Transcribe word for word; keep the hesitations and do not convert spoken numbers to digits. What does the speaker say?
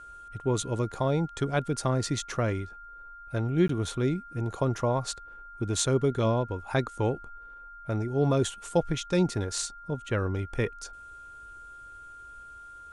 It was of a kind to advertise his trade, and ludicrously in contrast with the sober garb of Hagthorpe and the almost foppish daintiness of Jeremy Pitt.